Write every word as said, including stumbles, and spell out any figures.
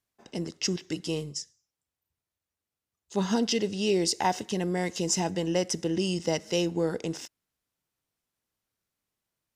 and the truth begins. For hundreds of years, African Americans have been led to believe that they were in